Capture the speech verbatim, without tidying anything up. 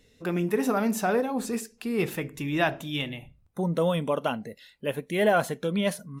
Lo que me interesa también saber, Agus, es qué efectividad tiene. Punto muy importante. La efectividad de la vasectomía es